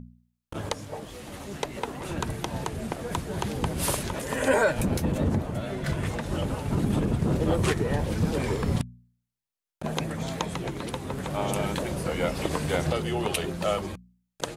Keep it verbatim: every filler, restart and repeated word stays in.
Uh, I think so, yeah. Yeah, no, the oily. Um,